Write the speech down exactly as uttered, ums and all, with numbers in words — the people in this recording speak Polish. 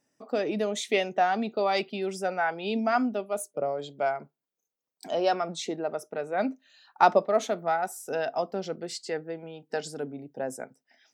Idą święta, Mikołajki już za nami. Mam do was prośbę. Ja mam dzisiaj dla was prezent, a poproszę was o to, żebyście wy mi też zrobili prezent.